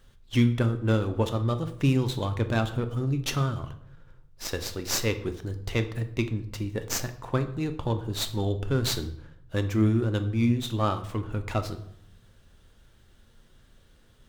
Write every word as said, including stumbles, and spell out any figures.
"You don't know what a mother feels like about her only child," Cecily said with an attempt at dignity that sat quaintly upon her small person and drew an amused laugh from her cousin.